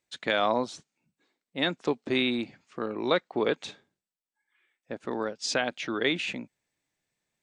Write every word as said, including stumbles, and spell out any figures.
pascals. Enthalpy for liquid, if it were at saturation